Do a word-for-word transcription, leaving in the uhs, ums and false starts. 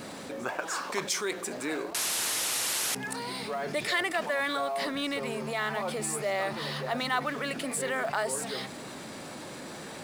That's a good trick to do. They kind of got their own little community, the anarchists there. I mean, I wouldn't really consider us